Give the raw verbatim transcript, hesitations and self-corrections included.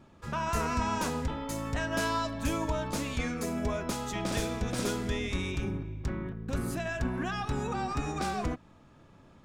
Ah, and I'll do unto you what you do to me. I said no.